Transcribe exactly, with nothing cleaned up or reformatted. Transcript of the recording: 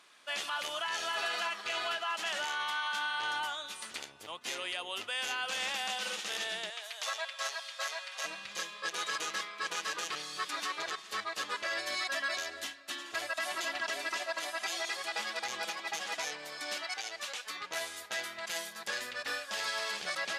De madurar, la verdad que hueva me das. No quiero ya volver a verte.